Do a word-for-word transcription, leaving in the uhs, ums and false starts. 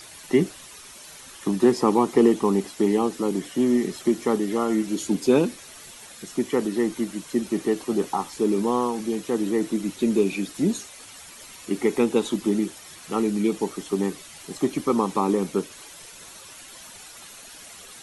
Je voudrais savoir quelle est ton expérience là-dessus. Est-ce que tu as déjà eu du soutien? Est-ce que tu as déjà été victime peut-être de harcèlement ou bien tu as déjà été victime d'injustice et quelqu'un t'a soutenu dans le milieu professionnel? Est-ce que tu peux m'en parler un peu?